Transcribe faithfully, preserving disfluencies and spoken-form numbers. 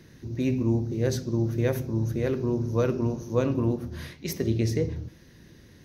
P group, S group, F group, L group, वर group, one group, इस तरीके से